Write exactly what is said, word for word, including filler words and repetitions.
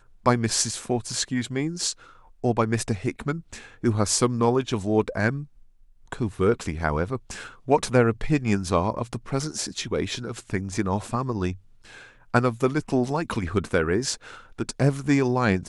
by Missus Fortescue's means, or by Mister Hickman, who has some knowledge of Lord M., covertly, however, what their opinions are of the present situation of things in our family, and of the little likelihood there is that ever the alliance